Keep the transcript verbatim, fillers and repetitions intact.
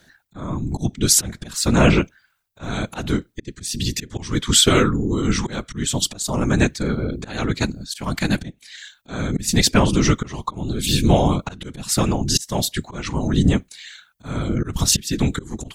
un groupe de cinq personnages euh, à deux, et des possibilités pour jouer tout seul ou euh, jouer à plus en se passant la manette euh, derrière le can sur un canapé. Euh, mais c'est une expérience de jeu que je recommande vivement à deux personnes en distance, du coup à jouer en ligne. Euh, le principe c'est donc que vous contrôlez